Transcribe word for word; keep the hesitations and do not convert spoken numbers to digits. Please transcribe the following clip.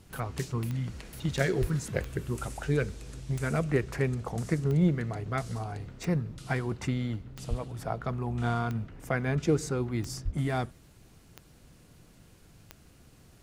ข่าวเทคโนโลยีที่ใช้ OpenStack เป็นตัวขับเคลื่อนมีการอัปเดตเทรนด์ของเทคโนโลยีใหม่ๆมากมายเช่น ไอ โอ ที สำหรับอุตสาหกรรมโรงงาน Financial Service อี อาร์ พี